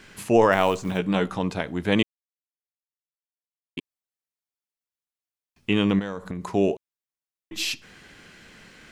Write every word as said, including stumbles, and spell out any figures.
four hours and had no contact with any in an American court, which